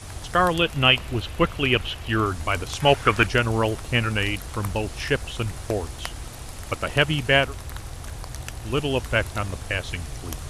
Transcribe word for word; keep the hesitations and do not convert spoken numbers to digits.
Starlit night was quickly obscured by the smoke of the general cannonade from both ships and forts, but the heavy battery had little effect on the passing fleet.